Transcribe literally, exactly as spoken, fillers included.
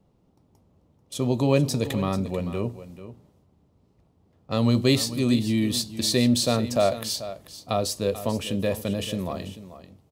So we'll go into the command window, and we'll basically use the same syntax as the function definition line.